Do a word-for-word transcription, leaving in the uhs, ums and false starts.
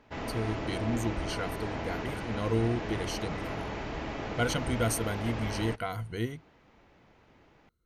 به روز و پیشرفته و دقیق اینا رو برشته میکنم. بعدش هم توی بسته‌بندی ویژه قهوه